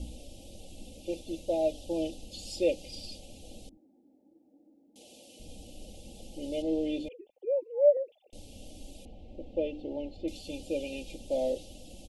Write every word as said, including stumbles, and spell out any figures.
fifty-five point six. Remember, we're using the plates are one sixteenth of an inch apart.